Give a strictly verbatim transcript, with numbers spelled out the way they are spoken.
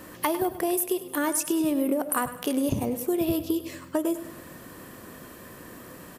I hope guys कि आज की ये वीडियो आपके लिए हेल्पफुल रहेगी। और गाइस